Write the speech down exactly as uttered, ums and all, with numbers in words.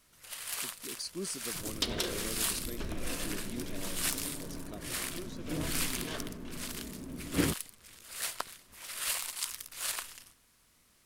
exclusive of one another, or the distinct features you have as a couple. Exclusive of one another.